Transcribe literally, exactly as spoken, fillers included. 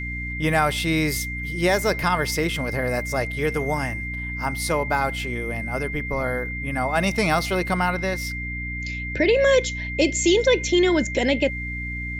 you know, she's he has a conversation with her that's like, you're the one, I'm so about you, and other people are, you know, anything else really come out of this? Pretty much, it seems like Tina was gonna get